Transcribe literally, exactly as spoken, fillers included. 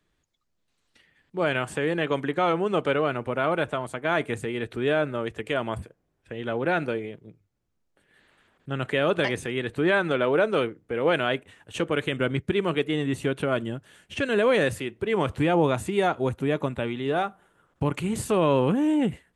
Bueno, se viene complicado el mundo, pero bueno, por ahora estamos acá, hay que seguir estudiando, ¿viste? ¿Qué vamos a hacer? Seguir laburando y no nos queda otra Ay, que seguir estudiando, laburando, pero bueno, hay, yo por ejemplo, a mis primos que tienen dieciocho años, yo no le voy a decir, primo, estudia abogacía o estudia contabilidad, porque eso, eh.